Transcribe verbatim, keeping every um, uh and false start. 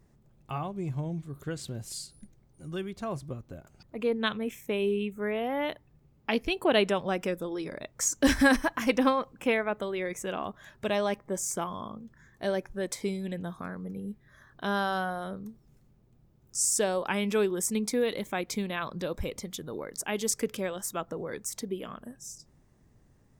I'll Be Home for Christmas. Libby, tell us about that. Again, not my favorite. I think what I don't like are the lyrics. I don't care about the lyrics at all, but I like the song. I like the tune and the harmony. Um, so I enjoy listening to it if I tune out and don't pay attention to the words. I just could care less about the words, to be honest.